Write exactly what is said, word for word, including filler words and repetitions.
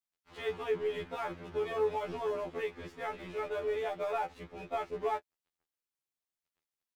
Cei doi militari, plutonierul majorul Oprei Cristian din Jandarmeria Galați și puntașul Vlad